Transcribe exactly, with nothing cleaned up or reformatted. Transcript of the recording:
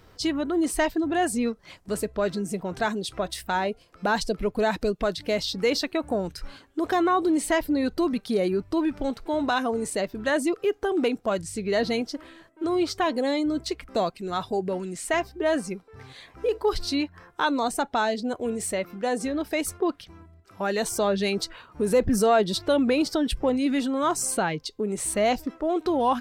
do Unicef no Brasil. Você pode nos encontrar no Spotify, basta procurar pelo podcast Deixa que eu conto, no canal do Unicef no YouTube, que é youtube ponto com barra Unicef Brasil, e também pode seguir a gente no Instagram e no TikTok, no arroba Unicef Brasil, e curtir a nossa página Unicef Brasil no Facebook. Olha só, gente, os episódios também estão disponíveis no nosso site unicef ponto org